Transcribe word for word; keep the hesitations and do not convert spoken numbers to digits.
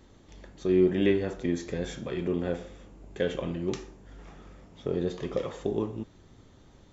so you really have to use cash but you don't have cash on you, so you just take out your phone